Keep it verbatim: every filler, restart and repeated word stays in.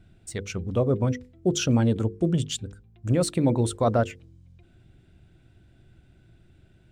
przebudowy bądź utrzymanie dróg publicznych. Wnioski mogą składać